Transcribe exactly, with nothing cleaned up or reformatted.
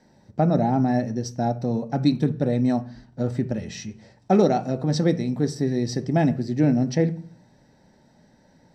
panorama ed è stato, ha vinto il premio uh, FIPRESCI. Allora, uh, come sapete, in queste settimane, in questi giorni non c'è il